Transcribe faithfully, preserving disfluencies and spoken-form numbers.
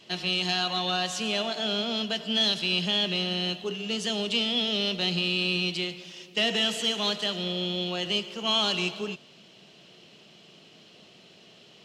فيها رواسي وأنبتنا فيها من كل زوج بهيج تبصرة وذكرى لكل